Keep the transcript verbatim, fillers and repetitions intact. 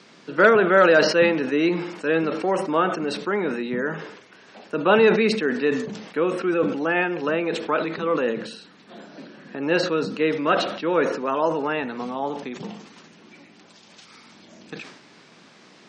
Verily, verily, I say unto thee, that in the fourth month, in the spring of the year, the bunny of Easter did go through the land, laying its brightly colored eggs. And this was gave much joy throughout all the land among all the people.